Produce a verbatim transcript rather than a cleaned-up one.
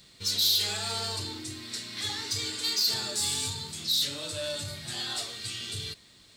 To show how deep is your love, how deep